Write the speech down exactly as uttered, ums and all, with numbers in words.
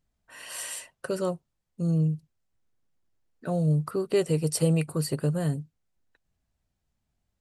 그래서, 음, 어, 그게 되게 재밌고 지금은.